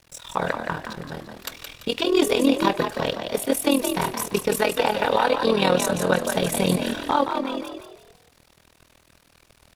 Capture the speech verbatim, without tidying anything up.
It's hard not to, but you can use any type of clay. It's the same steps, because I get a lot of emails on the website saying, oh, can I